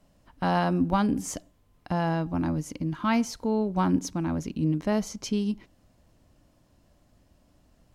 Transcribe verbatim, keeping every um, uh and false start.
Um, once uh, when I was in high school, once when I was at university.